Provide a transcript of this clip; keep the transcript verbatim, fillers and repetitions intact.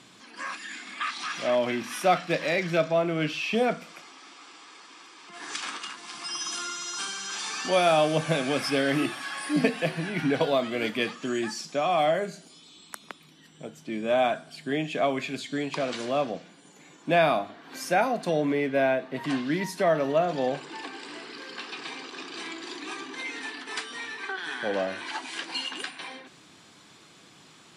Oh, he sucked the eggs up onto his ship. Well, was there any... You know I'm going to get three stars. Let's do that. Screenshot. Oh, we should have screenshotted the level. Now, Sal told me that if you restart a level... Hold on.